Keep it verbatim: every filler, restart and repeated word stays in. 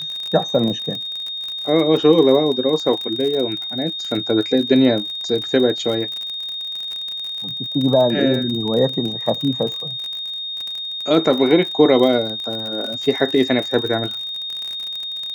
تحصل مشكلة. اه هو شغل بقى ودراسة وكلية وامتحانات، فانت بتلاقي الدنيا بت- بتبعد شوية. بتيجي بقى الايه اه الهوايات الخفيفة شوية. آه، طب غير الكورة بقى، انت في حاجات ايه تانية بتحب تعملها؟